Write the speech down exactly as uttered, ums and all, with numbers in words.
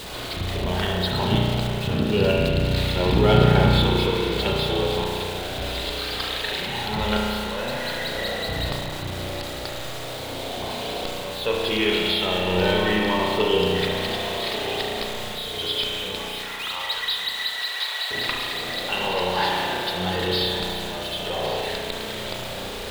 Yeah, I would rather have some sort of utensil with them. It's up to you to decide whatever you want to put in. Just I know tinnitus.